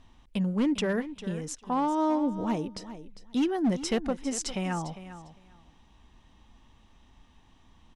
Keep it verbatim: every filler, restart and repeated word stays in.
In winter, he is all white, even the tip of his tail.